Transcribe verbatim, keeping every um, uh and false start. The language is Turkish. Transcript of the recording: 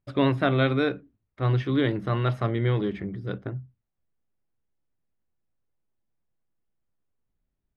konserlerde tanışılıyor. İnsanlar samimi oluyor çünkü zaten.